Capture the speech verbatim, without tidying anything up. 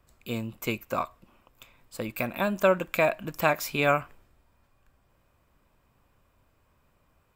in TikTok. So you can enter the, the text here.